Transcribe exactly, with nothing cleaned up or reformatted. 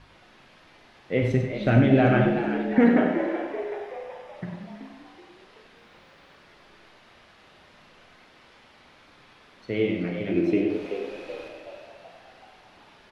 Eh sì, Shamil Aman. Sì, imagino che sì.